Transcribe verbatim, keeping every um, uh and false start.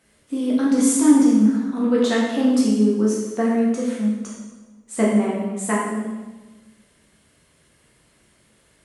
The understanding on which I came to you was very different, said Mary sadly.